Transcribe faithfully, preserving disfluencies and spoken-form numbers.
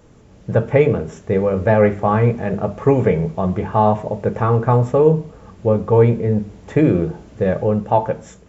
The payments they were verifying and approving on behalf of the town council were going into their own pockets.